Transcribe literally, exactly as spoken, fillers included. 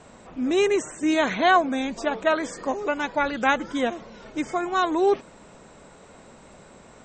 me inicia realmente aquela escola na qualidade que é. E foi uma luta.